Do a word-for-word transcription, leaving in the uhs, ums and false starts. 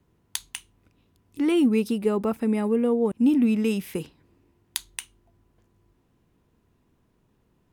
Ilé ìwé gíga Ọbáfẹ́mi Awólọ́wọ̀ nílùú Ilé-Ifẹ̀.